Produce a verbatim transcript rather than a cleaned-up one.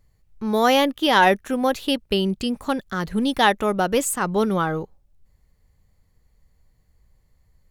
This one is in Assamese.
মই আনকি আৰ্ট ৰুমত সেই পেইণ্টিংখন আধুনিক আৰ্টৰ বাবে চাব নোৱাৰোঁ।